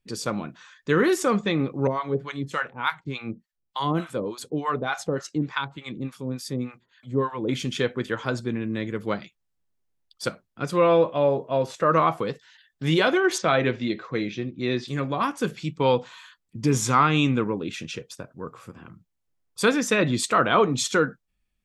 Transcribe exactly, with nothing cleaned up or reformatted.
to someone. There is something wrong with when you start acting on those, or that starts impacting and influencing your relationship with your husband in a negative way. So that's what I'll, I'll, I'll start off with. The other side of the equation is, you know, lots of people design the relationships that work for them. So as I said, you start out and you start